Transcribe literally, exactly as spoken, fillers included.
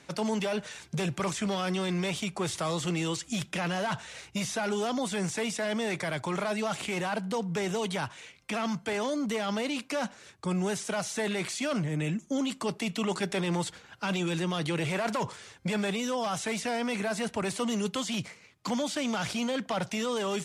Mundial del próximo año en México, Estados Unidos y Canadá. Y saludamos en seis a eme de Caracol Radio a Gerardo Bedoya, campeón de América con nuestra selección en el único título que tenemos a nivel de mayores. Gerardo, bienvenido a seis a eme, gracias por estos minutos. ¿Y cómo se imagina el partido de hoy